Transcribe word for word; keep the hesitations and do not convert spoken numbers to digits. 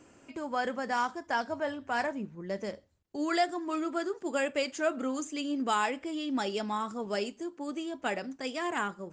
வருவதாக தகவல் பரவியுள்ளது. உலகம் முழுவதும் புகழ்பெற்ற ப்ரூஸ் லீயின் வாழ்க்கையை மையமாக வைத்து புதிய படம் தயாராக